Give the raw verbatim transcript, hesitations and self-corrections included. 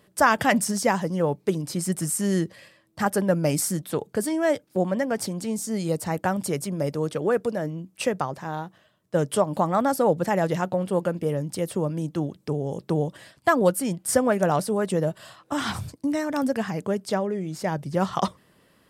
乍看之下很有病，其实只是他真的没事做。可是因为我们那个情境是也才刚解禁没多久，我也不能确保他的状况，然后那时候我不太了解他工作跟别人接触的密度多多，但我自己身为一个老师，我会觉得啊，应该要让这个海龟焦虑一下比较好。